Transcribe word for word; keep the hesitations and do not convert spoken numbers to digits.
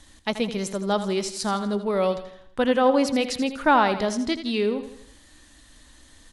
I think it is the loveliest song in the world, but it always makes me cry, doesn't it you?